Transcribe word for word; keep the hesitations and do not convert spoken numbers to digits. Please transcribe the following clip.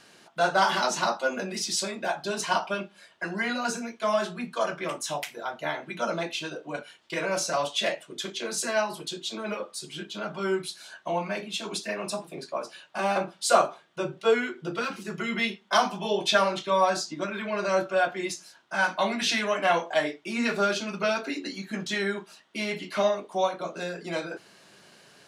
that that has happened, and this is something that does happen, and realising that, guys, we've got to be on top of our game. We've got to make sure that we're getting ourselves checked. We're touching ourselves, we're touching our nuts, we're touching our boobs, and we're making sure we're staying on top of things, guys. Um, so, the, boo the burpee, the booby, amp ball challenge, guys. You've got to do one of those burpees. Um, I'm going to show you right now a easier version of the burpee that you can do if you can't quite got the, you know, the